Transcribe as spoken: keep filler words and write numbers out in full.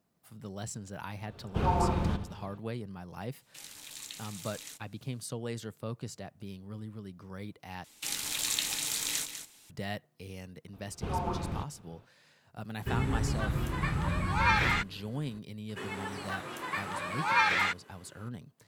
of the lessons that I had to learn sometimes the hard way in my life. Um, but I became so laser focused at being really, really great at debt and investing as much as possible. Um, and I found myself enjoying any of the money that I was making, that I was, I was earning.